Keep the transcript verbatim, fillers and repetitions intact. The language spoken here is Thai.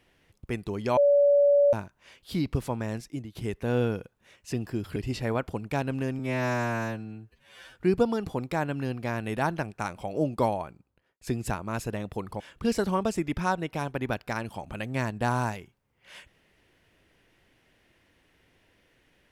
เป็นตัวย่อ Key Performance Indicator ซึ่งคือเครื่องที่ใช้วัดผลการดำเนินงานหรือประเมินผลการดำเนินงานในด้านต่างๆขององค์กรซึ่งสามารถแสดงผลของเพื่อสะท้อนประสิทธิภาพในการปฏิบัติการของพนักงานได้